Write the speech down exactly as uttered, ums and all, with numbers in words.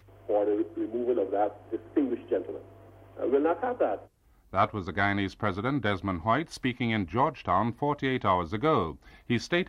for the removal of that distinguished gentleman. Uh, we'll not have that. That was the Guyanese President, Desmond White, speaking in Georgetown forty-eight hours ago. He stated